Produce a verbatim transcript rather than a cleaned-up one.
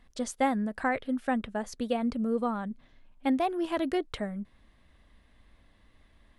Just then the cart in front of us began to move on, and then we had a good turn.